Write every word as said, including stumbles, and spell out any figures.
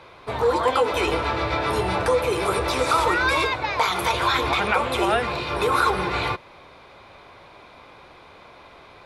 Cuối của câu chuyện, nhưng câu chuyện vẫn chưa có hồi kết. Bạn phải hoàn thành câu chuyện, nếu không